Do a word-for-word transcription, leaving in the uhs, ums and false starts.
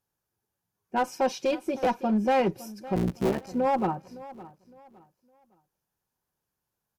Das versteht sich ja von selbst, kommentiert Norbert.